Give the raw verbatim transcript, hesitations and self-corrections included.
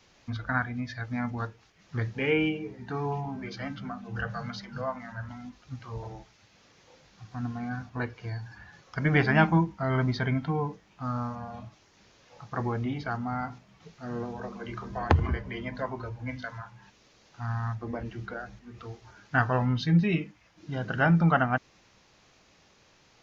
Misalkan hari ini setnya buat Black Day, itu biasanya cuma beberapa mesin doang yang memang untuk apa namanya lag ya. Tapi biasanya aku uh, lebih sering itu uh, upper body sama uh, lower body compound. Jadi Black Day-nya itu aku gabungin sama uh, beban juga gitu. Nah kalau mesin sih ya tergantung, kadang-kadang